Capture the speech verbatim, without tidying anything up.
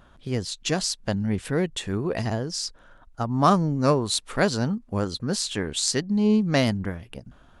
He has just been referred to as, among those present was Mister Sidney Mandragon.